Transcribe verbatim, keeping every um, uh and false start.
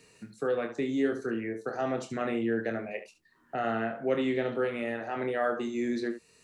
for like the year for you, for how much money you're going to make. Uh, what are you going to bring in? How many R V Us are